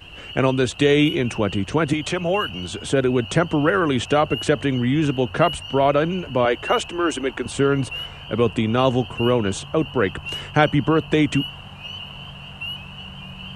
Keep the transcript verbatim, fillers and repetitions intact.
And on this day in twenty twenty, Tim Hortons said it would temporarily stop accepting reusable cups brought in by customers amid concerns about the novel coronavirus outbreak. Happy birthday to